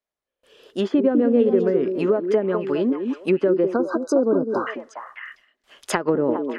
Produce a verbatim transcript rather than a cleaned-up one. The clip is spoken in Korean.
이십여 명의 이름을 유학자 명부인 유적에서 삭제해버렸다. 자고로